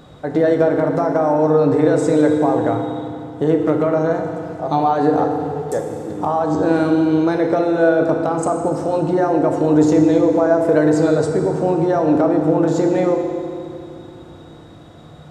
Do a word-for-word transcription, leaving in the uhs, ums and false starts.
RTI कार्यकर्ता का और धीरज सिंह लेखपाल का यही प्रकरण है। हम आज आज मैंने कल कप्तान साहब को फ़ोन किया, उनका फ़ोन रिसीव नहीं हो पाया। फिर एडिशनल एसपी को फ़ोन किया, उनका भी फ़ोन रिसीव नहीं हो